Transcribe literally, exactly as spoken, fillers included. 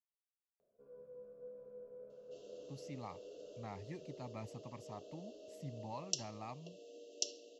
Satu sila. Nah, yuk kita bahas satu persatu simbol dalam